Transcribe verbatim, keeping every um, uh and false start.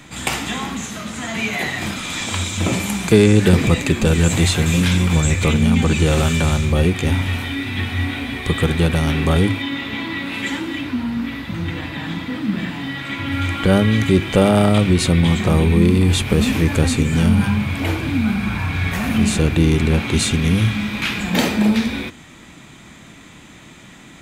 Oke, dapat kita lihat di sini monitornya berjalan dengan baik ya, bekerja dengan baik. Dan kita bisa mengetahui spesifikasinya, bisa dilihat di sini.